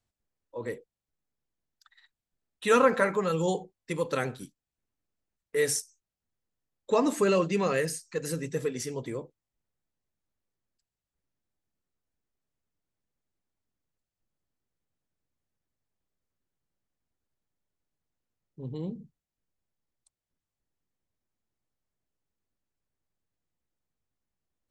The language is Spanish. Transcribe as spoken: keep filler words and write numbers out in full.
Ok. Quiero arrancar con algo tipo tranqui. Es, ¿cuándo fue la última vez que te sentiste feliz y motivado? Ujú.